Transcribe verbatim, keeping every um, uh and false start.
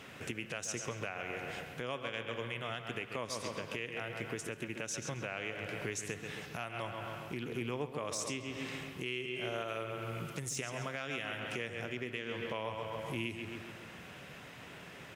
attività secondarie, però verrebbero meno anche dei costi, perché anche queste attività secondarie, anche queste hanno i, i loro costi, e eh, pensiamo magari anche a rivedere un po' i